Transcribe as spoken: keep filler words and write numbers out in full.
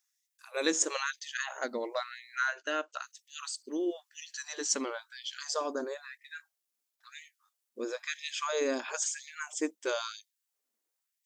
انا لسه ما نقلتش اي حاجه والله. انا نقلتها بتاعت باور سكرو، بولت دي لسه ما نقلتهاش، عايز اقعد انقلها كده واذاكر لي شويه، حاسس ان انا نسيت.